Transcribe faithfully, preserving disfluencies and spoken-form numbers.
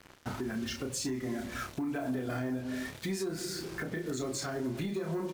Bilder, die Spaziergänger, Hunde an der Leine. Dieses Kapitel soll zeigen, wie der Hund